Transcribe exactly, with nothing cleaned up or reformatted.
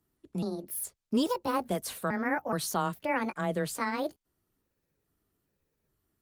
Needs. Need a bed that's firmer or softer on either side?